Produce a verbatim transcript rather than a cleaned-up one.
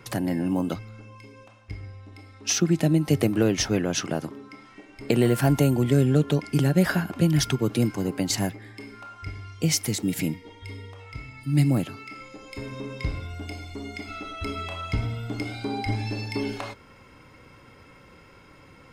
están en el mundo. Súbitamente tembló el suelo a su lado. El elefante engulló el loto y la abeja apenas tuvo tiempo de pensar: este es mi fin. Me muero.